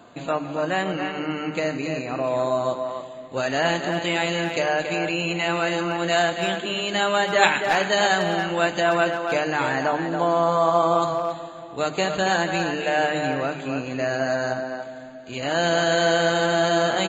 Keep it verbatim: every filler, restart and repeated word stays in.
فضلا كبيرا ولا تطع الكافرين والمنافقين ودع أذاهم وتوكل على الله وكفى بالله وكيلا. يا